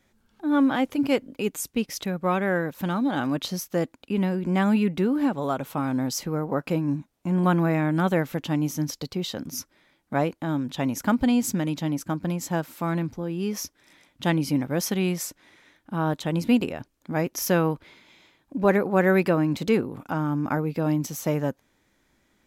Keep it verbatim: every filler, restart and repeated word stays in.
Um, I think it, it speaks to a broader phenomenon, which is that, you know, now you do have a lot of foreigners who are working in one way or another for Chinese institutions, right? Um, Chinese companies, many Chinese companies have foreign employees, Chinese universities, uh, Chinese media, right? So what are, what are we going to do? Um, are we going to say that